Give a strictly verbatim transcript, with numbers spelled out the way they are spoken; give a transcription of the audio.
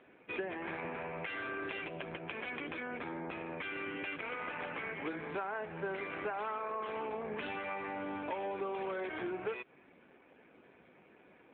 Without the sound.